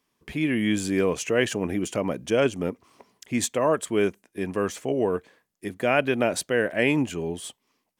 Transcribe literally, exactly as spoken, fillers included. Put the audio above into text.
Peter uses the illustration when he was talking about judgment. He starts with, in verse four, if God did not spare angels